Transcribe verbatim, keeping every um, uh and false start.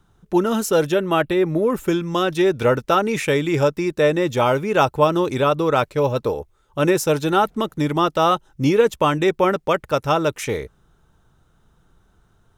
પુનઃસર્જન માટે મૂળ ફિલ્મમાં જે દૃઢતાની શૈલી હતી તેને જાળવી રાખવાનો ઇરાદો રાખ્યો હતો અને સર્જનાત્મક નિર્માતા નીરજ પાંડે પણ પટકથા લખશે.